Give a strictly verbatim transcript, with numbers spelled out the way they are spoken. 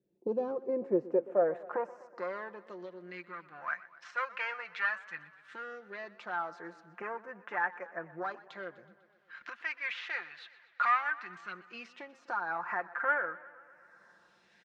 Without interest at first, Chris stared at the little Negro boy, so gaily dressed in full red trousers, gilded jacket, and white turban. The figure's shoes, carved in some Eastern style, had curved